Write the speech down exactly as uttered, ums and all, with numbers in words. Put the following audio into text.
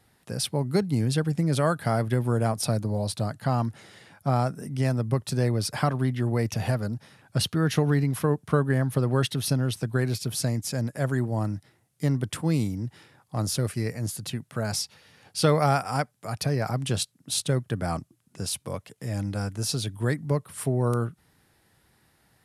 this? Well, good news. Everything is archived over at outside the walls dot com. Uh, again, the book today was How to Read Your Way to Heaven, a spiritual reading fro- program for the worst of sinners, the greatest of saints, and everyone in between on Sophia Institute Press. So uh, I, I tell you, I'm just stoked about this book, and uh, this is a great book for